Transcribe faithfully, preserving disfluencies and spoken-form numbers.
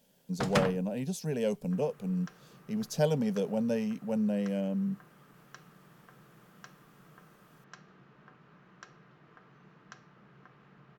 away, and he just really opened up, and he was telling me that when they when they um